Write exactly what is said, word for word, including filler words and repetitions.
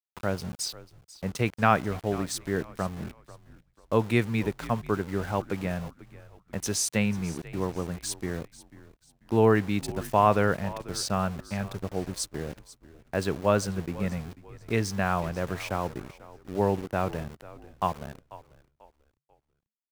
presence, and take not your Holy Spirit from me. O give me the comfort of your help again, and sustain me with your willing spirit. Glory be to the Father, and to the Son, and to the Holy Spirit, as it was in the beginning, is now, and ever shall be, world without end. Amen.